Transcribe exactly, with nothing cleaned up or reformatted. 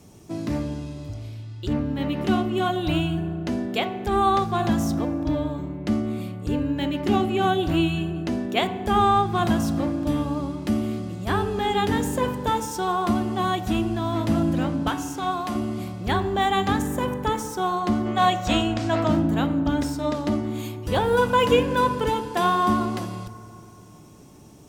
Είμαι μικρό βιολί και το βάλα σκοπό. Είμαι μικρό βιολί και το βάλα σκοπό. Μια μέρα να σε φτάσω, να γίνω κοντραμπάσο. Μια μέρα να σε φτάσω, να γίνω κοντραμπάσο. Βιόλα θα γίνω πρώτα.